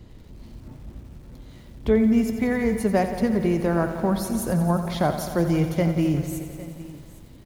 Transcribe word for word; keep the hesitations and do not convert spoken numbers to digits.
During these periods of activity, there are courses and workshops for the attendees.